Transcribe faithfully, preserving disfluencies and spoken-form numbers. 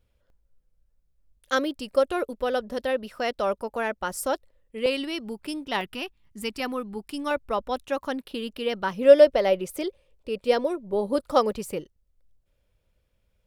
আমি টিকটৰ উপলব্ধতাৰ বিষয়ে তৰ্ক কৰাৰ পাছত ৰে'লৱে বুকিং ক্লাৰ্কে যেতিয়া মোৰ বুকিঙৰ প্ৰ পত্ৰখন খিৰিকীৰে বাহিৰলৈ পেলাই দিছিল তেতিয়া মোৰ বহুত খং উঠিছিল।